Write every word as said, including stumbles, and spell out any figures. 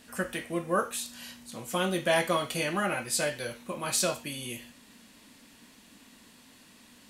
Cryptic Woodworks. So I'm finally back on camera, and I decided to put myself be